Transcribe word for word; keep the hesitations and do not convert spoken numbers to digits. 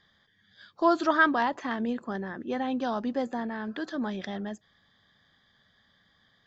حوض رو هم باید تعمیر کنم. یه رنگ آبی بزنم، دو تا ماهی قرمز